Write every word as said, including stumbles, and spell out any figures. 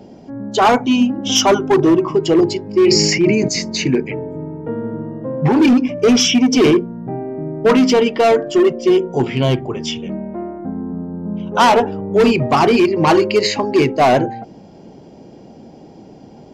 চারটি স্বল্প দৈর্ঘ্য চলচ্চিত্রের সিরিজ ছিল এটি। ভূমি এই সিরিজে পরিচারিকার চরিত্রে অভিনয় করেছিলেন, আর ওই বাড়ির মালিকের সঙ্গে তার